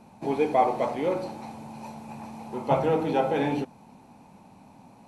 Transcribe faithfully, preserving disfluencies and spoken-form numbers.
Posei para o Patriota, o Patriota que já perante